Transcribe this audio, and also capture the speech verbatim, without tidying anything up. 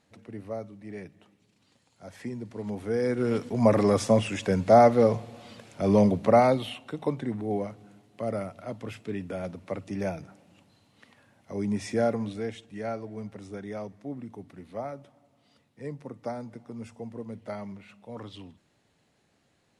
privado direto, a fim de promover uma relação sustentável a longo prazo que contribua para a prosperidade partilhada. Ao iniciarmos este diálogo empresarial público-privado, é importante que nos comprometamos com resultados.